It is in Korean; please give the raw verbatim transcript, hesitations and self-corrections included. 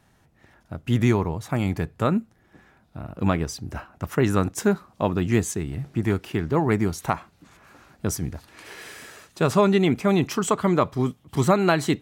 비디오로 상영이 됐던 음악이었습니다. The President of the 유에스에이의 비디오 Kill the Radio Star 였습니다. 자, 서은지님, 태훈님 출석합니다. 부, 부산 날씨